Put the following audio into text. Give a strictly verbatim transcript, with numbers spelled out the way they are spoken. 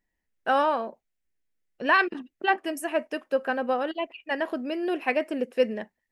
اه. لا، مش بقولك تمسح التيك توك، انا بقولك احنا ناخد منه الحاجات اللي تفيدنا.